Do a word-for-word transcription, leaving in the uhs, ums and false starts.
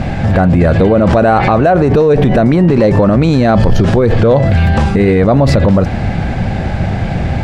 candidato. Bueno, para hablar de todo esto y también de la economía, por supuesto, eh, vamos a conversar